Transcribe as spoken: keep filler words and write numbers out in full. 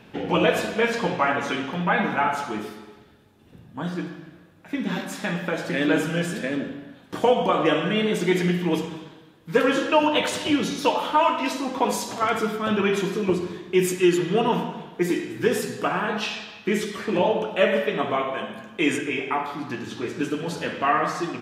But let's let's combine it. So you combine that with, why is it, I think they had ten first team players missing. ten. Pogba, their main instigating midfielders. There is no excuse. So how do you still conspire to find a way to still lose? It's is one of is it this badge, this club, everything about them is a absolute disgrace. It's the most embarrassing